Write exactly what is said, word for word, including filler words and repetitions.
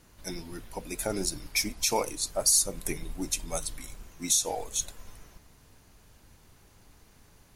and republicanism treat choice as something which must be resourced.